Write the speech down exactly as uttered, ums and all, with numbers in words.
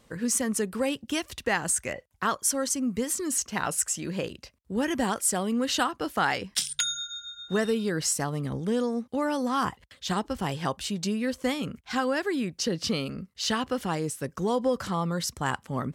who sends a great gift basket? Outsourcing business tasks you hate? What about selling with Shopify? Whether you're selling a little or a lot, Shopify helps you do your thing, however you cha-ching. Shopify is the global commerce platform